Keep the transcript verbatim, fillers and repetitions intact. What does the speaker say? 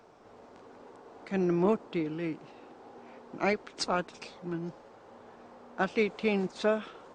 Kan motili. Eiptsadl men alli tinsa